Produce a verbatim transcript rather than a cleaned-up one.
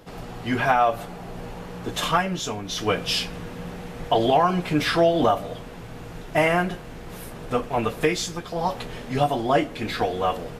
You have the time zone switch, alarm control level, and the, on the face of the clock, you have a light control level.